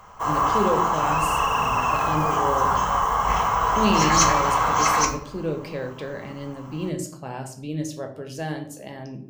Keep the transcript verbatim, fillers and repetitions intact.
in the Pluto class, the Underworld Queen was obviously the Pluto character, and in the Venus class, Venus represents and